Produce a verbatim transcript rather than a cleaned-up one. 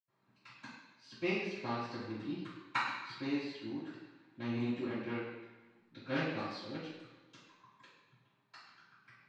Space passwd space root. Now you need to enter the correct password.